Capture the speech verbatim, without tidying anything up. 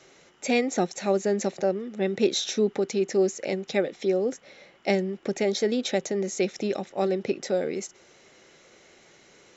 tens of thousands of them rampage through potatoes and carrot fields and potentially threaten the safety of Olympic tourists